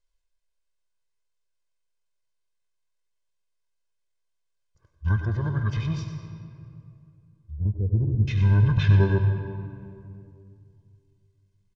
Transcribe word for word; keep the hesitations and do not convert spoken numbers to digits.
Direkt otele mi geçeceğiz? Direkt otele mi geçeceğiz? Bir şeyler yap.